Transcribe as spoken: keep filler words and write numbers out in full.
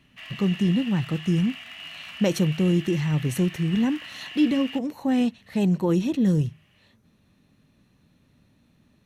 công ty nước ngoài có tiếng. Mẹ chồng tôi tự hào về dâu Thứ lắm, đi đâu cũng khoe, khen cô ấy hết lời.